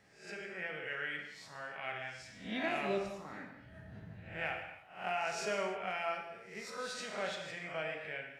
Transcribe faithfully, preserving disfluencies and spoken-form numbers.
Typically have a very smart audience. You guys um, look smart. Yeah. Uh, so uh, these first two questions anybody could